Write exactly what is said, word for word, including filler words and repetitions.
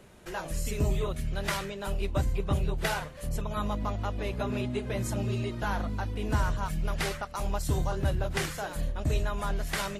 lang sinuyot na namin ang iba't ibang lugar. Sa mga mapang-ape kami depensang militar at tinahak ng utak ang masukal na lagusan. Ang pinamalas namin